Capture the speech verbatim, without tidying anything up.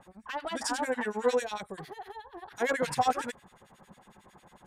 I went this is going to be really awkward. I got to go talk to the...